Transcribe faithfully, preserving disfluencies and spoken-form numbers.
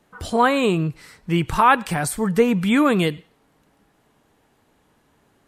playing the podcast. We're debuting it